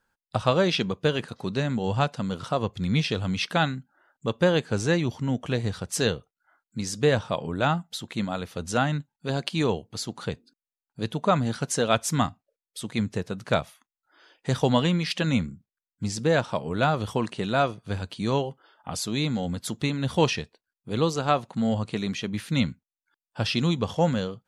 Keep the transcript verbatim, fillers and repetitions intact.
אחרי שבפרק הקודם רוהט המרחב הפנימי של המשכן, בפרק הזה יוכנו כלי החצר, מזבח העולה, פסוקים א' עד ז', והכיור, פסוק ח', ותוקם החצר עצמה, פסוקים ט' עד כ'. החומרים משתנים, מזבח העולה וכל כליו והכיור עשויים או מצופים נחושת, ולא זהב כמו הכלים שבפנים. השינוי בחומר